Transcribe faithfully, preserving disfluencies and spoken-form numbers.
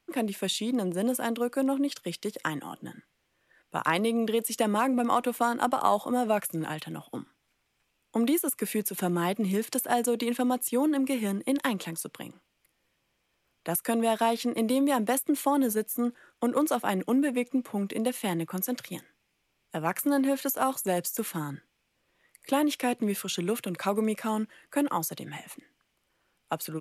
Man kann die verschiedenen Sinneseindrücke noch nicht richtig einordnen. Bei einigen dreht sich der Magen beim Autofahren aber auch im Erwachsenenalter noch um. Um dieses Gefühl zu vermeiden, hilft es also, die Informationen im Gehirn in Einklang zu bringen. Das können wir erreichen, indem wir am besten vorne sitzen und uns auf einen unbewegten Punkt in der Ferne konzentrieren. Erwachsenen hilft es auch, selbst zu fahren. Kleinigkeiten wie frische Luft und Kaugummi kauen können außerdem helfen. Absolut